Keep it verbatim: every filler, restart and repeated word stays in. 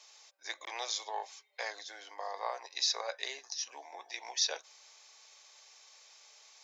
Deg uneẓruf agdud merra n Isṛayil ttlumun di Musa.